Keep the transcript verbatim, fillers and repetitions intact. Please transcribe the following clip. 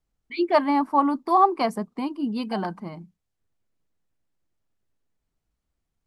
नहीं कर रहे हैं फॉलो तो हम कह सकते हैं कि ये गलत है।